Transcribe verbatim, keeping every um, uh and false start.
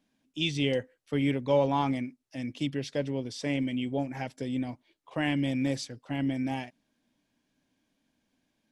easier for you to go along and, and keep your schedule the same, and you won't have to, you know, cram in this or cram in that.